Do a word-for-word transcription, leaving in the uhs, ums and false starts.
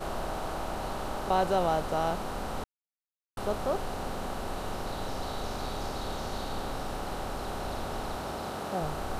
맞아, 맞아. 너 또? 어.